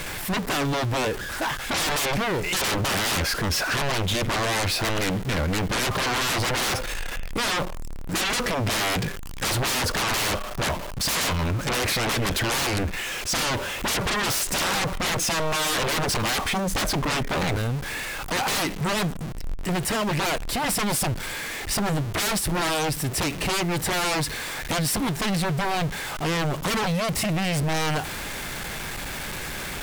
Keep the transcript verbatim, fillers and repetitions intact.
flip that a little bit. Because how many Jeep R Rs, how many, you know, new Bronco R Rs I have, you know, they're looking good as well as going up, well, some of them, and actually in the terrain. So, you know, putting a style points in there and having some options, that's a great thing. Man. All right, well, in the time we got, can you tell us some, some of the best ways to take care of your tires and some of the things you're doing um, on our U T Vs, man?